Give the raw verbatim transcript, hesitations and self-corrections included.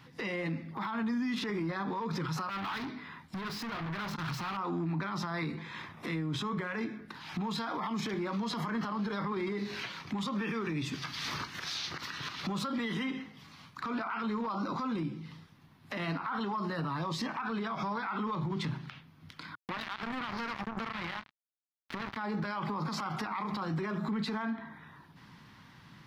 waxaan idin sheegayaa waa ogtiin khasaaraha dhacay iyo sida magarasa khasaaraha uu magarasa ay uu soo gaaray Muuse waxaan u sheegayaa Muuse fariintan u diray wax weeye Muuse bixi u dhigayso Muuse bixi kulli aqli waa kulli een aqli wad leedahay oo si aqli ah xoogay aqli waa ku jira way aqliina hore ku daranaya dadkaaga dagaalka wad ka saartay carruurtaada dagaalka kuma jiraan